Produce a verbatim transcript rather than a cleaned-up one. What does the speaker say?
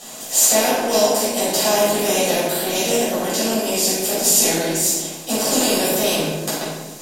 Scott Wilk and Ty Vega created original music for the series, including the theme.